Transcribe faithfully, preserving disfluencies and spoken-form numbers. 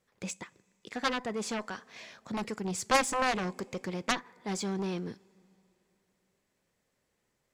でした。いかがだったでしょうか。この曲にスパイスメールを送ってくれたラジオネーム